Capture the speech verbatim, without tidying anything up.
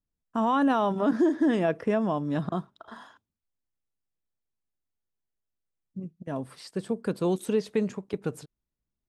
Hala mı? Ya kıyamam ya. Ya of işte çok kötü. O süreç beni çok yıpratır.